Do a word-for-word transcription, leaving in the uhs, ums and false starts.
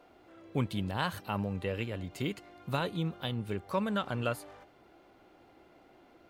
Und die Nachahmung der Realität war ihm ein willkommener Anlass,